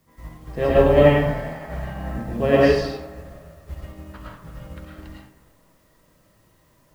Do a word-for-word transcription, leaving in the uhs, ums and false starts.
Tail wing in place.